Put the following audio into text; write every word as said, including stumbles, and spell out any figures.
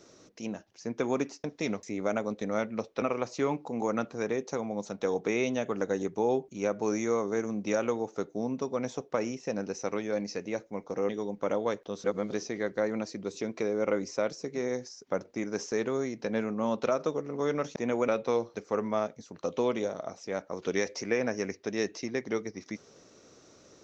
El presidente Boric argentino, si van a continuar los en relación con gobernantes de derecha como con Santiago Peña, con la calle Pou, y ha podido haber un diálogo fecundo con esos países en el desarrollo de iniciativas como el Corredor Único con Paraguay. Entonces me parece que acá hay una situación que debe revisarse, que es partir de cero y tener un nuevo trato con el gobierno argentino. Tiene buenos tratos de forma insultatoria hacia autoridades chilenas y a la historia de Chile, creo que es difícil.